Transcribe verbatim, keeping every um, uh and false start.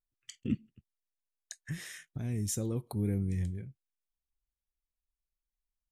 Mas isso é loucura mesmo, viu?